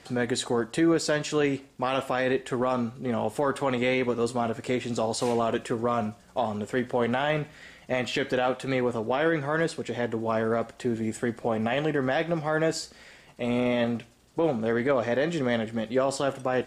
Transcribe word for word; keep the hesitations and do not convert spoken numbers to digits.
Megasquirt two essentially modified it to run, you know, four twenty A, but those modifications also allowed it to run on the three point nine, and shipped it out to me with a wiring harness, which I had to wire up to the three point nine liter Magnum harness, and boom, there we go, I had engine management. You also have to buy